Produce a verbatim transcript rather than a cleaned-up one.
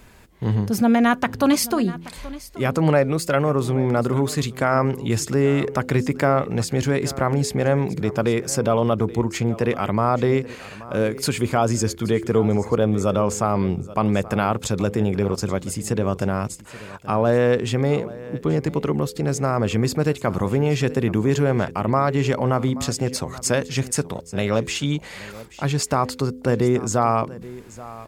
Mm-hmm. To znamená, tak to nestojí. Já tomu na jednu stranu rozumím, na druhou si říkám, jestli ta kritika nesměřuje i správným směrem, kdy tady se dalo na doporučení tedy armády, což vychází ze studie, kterou mimochodem zadal sám pan Metnar před lety někdy v roce dva tisíce devatenáct, ale že my úplně ty podrobnosti neznáme, že my jsme teďka v rovině, že tedy důvěřujeme armádě, že ona ví přesně, co chce, že chce to nejlepší a že stát to tedy za